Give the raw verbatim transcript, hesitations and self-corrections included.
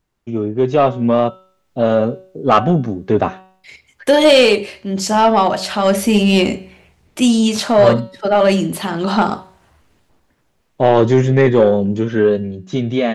有一个叫什么呃拉布布，对吧？对，你知道吗？我超幸运，第一抽就哦抽到了隐藏款。哦，就是那种就是你进店。